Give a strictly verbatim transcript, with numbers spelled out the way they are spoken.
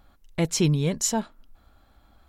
Athenienser